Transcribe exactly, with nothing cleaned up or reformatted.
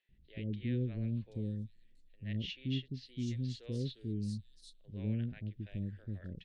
the idea of Valancourt, and that she should see him so soon, alone occupied her heart.